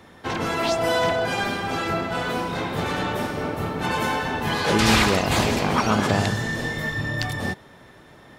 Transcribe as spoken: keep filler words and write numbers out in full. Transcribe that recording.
Iya, not bad.